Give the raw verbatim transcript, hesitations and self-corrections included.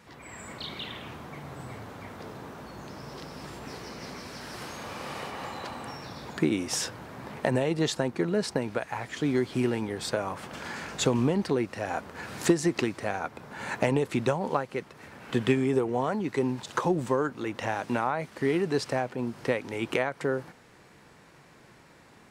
Peace. And they just think you're listening, but actually you're healing yourself. So mentally tap, physically tap. And if you don't like it to do either one, you can covertly tap. Now, I created this tapping technique after